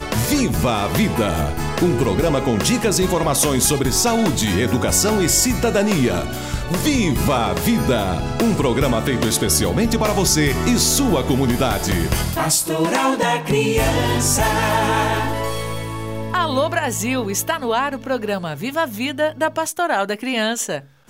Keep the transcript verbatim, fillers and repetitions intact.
Viva a Vida! Um programa com dicas e informações sobre saúde, educação e cidadania. Viva a Vida! Um programa feito especialmente para você e sua comunidade. Pastoral da Criança. Alô Brasil! Está no ar o programa Viva a Vida da Pastoral da Criança.